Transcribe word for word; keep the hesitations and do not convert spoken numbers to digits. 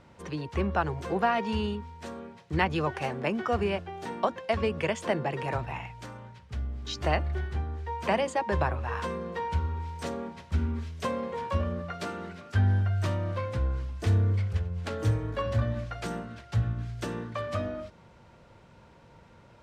Tvý tympanum uvádí Na divokém venkově od Evy Grestenbergerové. Čte Tereza Bebarová.